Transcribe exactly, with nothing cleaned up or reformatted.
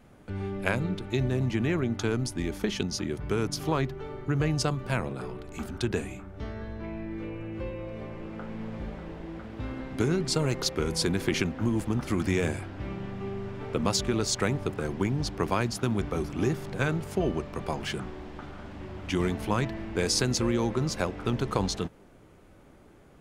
And in engineering terms, the efficiency of Bird's flight remains unparalleled even today. Birds are experts in efficient movement through the air. The muscular strength of their wings provides them with both lift and forward propulsion. During flight, their sensory organs help them to constantly